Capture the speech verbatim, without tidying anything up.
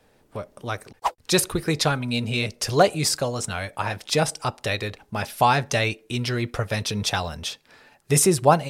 like, just quickly chiming in here to let you scholars know, I have just updated my five day injury prevention challenge. This is one